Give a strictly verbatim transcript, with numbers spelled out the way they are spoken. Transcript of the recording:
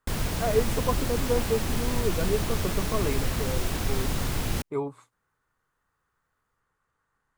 É, eles são oportunidades do efeito da minha situação que eu falei, né? Que é, tipo, eu